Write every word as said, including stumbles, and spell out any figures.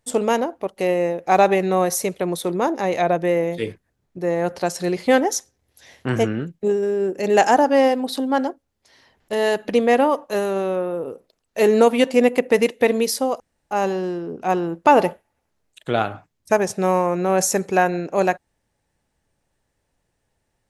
musulmana, porque árabe no es siempre musulmán, hay árabe Sí. de otras religiones. Ujú. El- en la árabe musulmana, eh, primero eh, el novio tiene que pedir permiso al, al padre, Claro. ¿sabes? No, no es en plan, hola,